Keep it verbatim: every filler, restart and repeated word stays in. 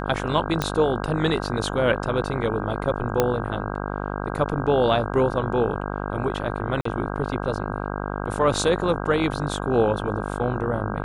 I shall not be installed ten minutes in the square at Tabatinga with my cup and ball in hand. The cup and ball I have brought on board, and which I can manage with pretty pleasantly, before a circle of braves and squaws will have formed around me.